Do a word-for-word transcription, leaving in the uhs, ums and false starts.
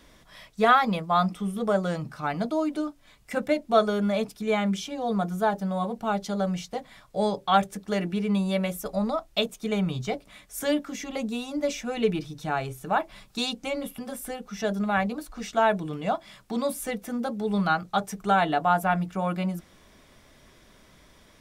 Yani vantuzlu balığın karnı doydu. Köpek balığını etkileyen bir şey olmadı. Zaten o avı parçalamıştı. O artıkları birinin yemesi onu etkilemeyecek. Sığır kuşuyla geyiğin de şöyle bir hikayesi var. Geyiklerin üstünde sığır kuşu adını verdiğimiz kuşlar bulunuyor. Bunun sırtında bulunan atıklarla, bazen mikroorganizma